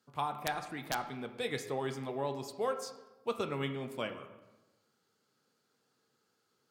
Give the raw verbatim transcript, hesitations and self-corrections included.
podcast recapping the biggest stories in the world of sports with a New England flavor.